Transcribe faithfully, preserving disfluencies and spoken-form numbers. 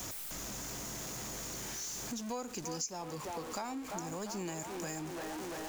сборки для слабых пк на родина рп